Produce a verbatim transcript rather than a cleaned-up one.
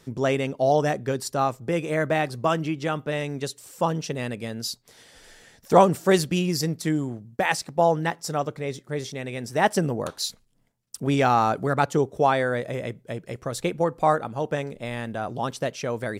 blading, all that good stuff. Big airbags, bungee jumping, just fun shenanigans. Throwing frisbees into basketball nets and other crazy, crazy shenanigans. That's in the works. We, uh, we're about to acquire a, a, a, a pro skateboard part, I'm hoping, and uh, launch that show very